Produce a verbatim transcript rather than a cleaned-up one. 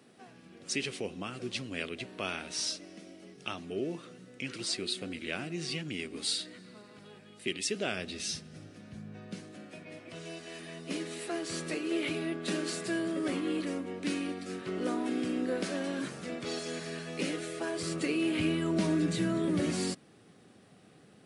seja formado de um elo de paz, amor entre os seus familiares e amigos. Felicidades! If I stay here just a little bit longer, if I stay here, won't you listen?